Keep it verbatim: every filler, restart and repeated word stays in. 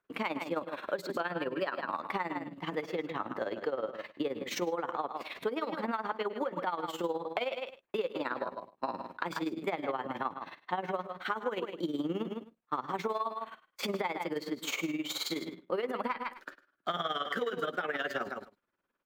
你看已经有二十八万流量哦，看他的现场的一个演说了哦。昨天我看到他被问到说，哎哎，你会赢不？哦，还是在乱的哦。他说他会赢，好，他说现在这个是趋势。委员怎么看？呃，柯文哲当然要讲